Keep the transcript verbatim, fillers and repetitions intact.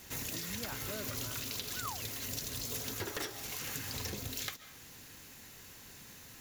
นี่อยากเลิกกันมา